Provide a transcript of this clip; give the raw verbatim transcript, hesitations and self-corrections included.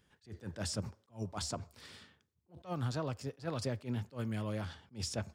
sitten tässä kaupassa. Mutta onhan sellaisiakin toimialoja, missä